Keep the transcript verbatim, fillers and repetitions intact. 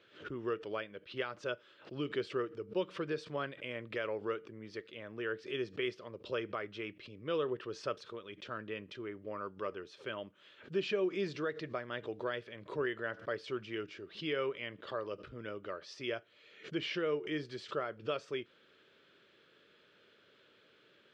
who wrote The Light in the Piazza. Lucas wrote the book for this one, and Gettle wrote the music and lyrics. It is based on the play by J P Miller, which was subsequently turned into a Warner Brothers film. The show is directed by Michael Greif and choreographed by Sergio Trujillo and Carla Puno Garcia. The show is described thusly: